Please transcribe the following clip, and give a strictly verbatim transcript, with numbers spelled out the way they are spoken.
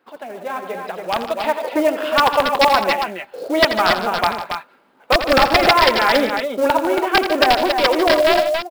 เข้าใจยากเย็นจังวะมันก็แค่เคลี้ยงข้าวก้อนๆเนี่ยเคลี้ยงมาถูกปะแล้วกูรับไม่ได้ไงกูรับไม่ได้กูแดกก๋วยเตี๋ยวอยู่